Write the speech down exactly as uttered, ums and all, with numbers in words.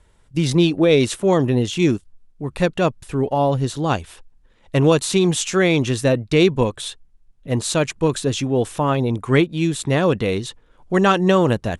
These neat ways formed in his youth were kept up through all his life. And what seems strange is that day books, and such books as you will find in great use nowadays, were not known at that